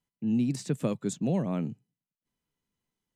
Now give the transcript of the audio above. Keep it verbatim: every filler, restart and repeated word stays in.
needs to focus more on